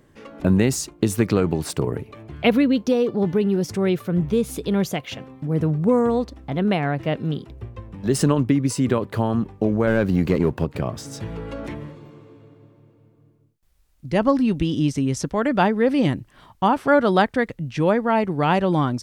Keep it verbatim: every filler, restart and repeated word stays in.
And this is The Global Story. Every weekday, we'll bring you a story from this intersection, where the world and America meet. Listen on b b c dot com or wherever you get your podcasts. W B E Z is supported by Rivian. Off-road electric joyride ride-alongs